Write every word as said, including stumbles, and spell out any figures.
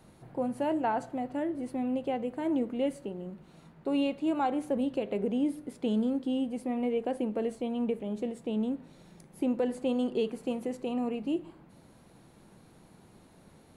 कौन सा last method जिसमें हमने क्या देखा, न्यूक्लियर स्टेनिंग। तो ये थी हमारी सभी कैटेगरीज स्टेनिंग की, जिसमें हमने देखा simple staining, differential staining. Simple staining एक स्टेन से स्टेन हो रही थी,